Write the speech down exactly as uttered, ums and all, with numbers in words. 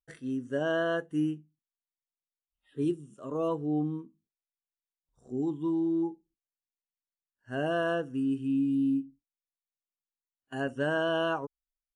الآخذات حذرهم خذوا هذه أذاعوا